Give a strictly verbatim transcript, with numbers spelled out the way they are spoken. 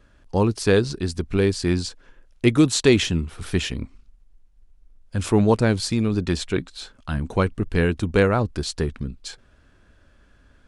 All it says is the place is a good station for fishing. And from what I have seen of the district, I am quite prepared to bear out this statement.